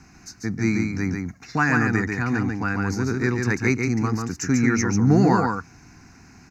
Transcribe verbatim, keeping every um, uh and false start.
The, the, the plan or the accounting plan was that it'll take eighteen months to two years or more